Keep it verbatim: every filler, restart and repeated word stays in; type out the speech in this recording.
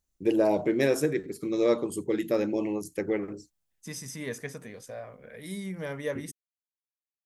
de la primera serie, pues cuando andaba con su colita de mono, no sé si te acuerdas. Sí, sí, sí, es que eso te digo, o sea, ahí me había visto.